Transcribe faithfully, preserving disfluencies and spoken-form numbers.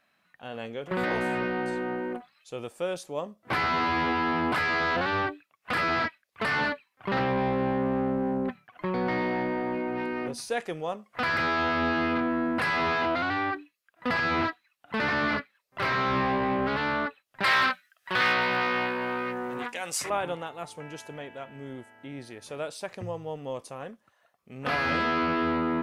and then go to fourth fret. So the first one, the second one, and you can slide on that last one just to make that move easier. So that second one one more time, nine,